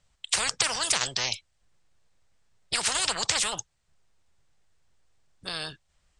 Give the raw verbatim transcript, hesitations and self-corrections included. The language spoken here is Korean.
절대로 혼자 안 돼. 이거 부모도 못 해줘. 응.